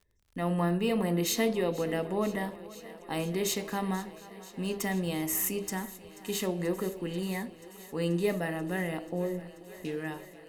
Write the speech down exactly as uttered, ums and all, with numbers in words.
na umwambie mwendeshaji wa bodaboda aendeshe kama mita mia sita, kisha ugeuke kulia uingie barabara ya Old Iraq.